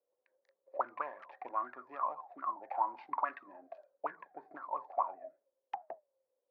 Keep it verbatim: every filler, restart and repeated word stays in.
Von dort gelangte sie aus dem amerikanischen Kontinent und bis nach Australien.